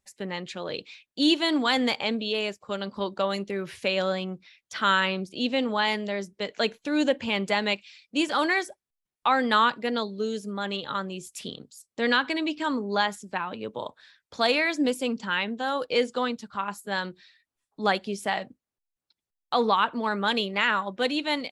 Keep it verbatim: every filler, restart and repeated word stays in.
exponentially, even when the N B A is quote unquote going through failing times, even when there's been like through the pandemic, these owners are not going to lose money on these teams. They're not going to become less valuable. Players missing time, though, is going to cost them, like you said, a lot more money now. But even